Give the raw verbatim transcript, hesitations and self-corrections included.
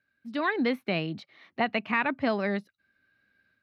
During this stage that the caterpillars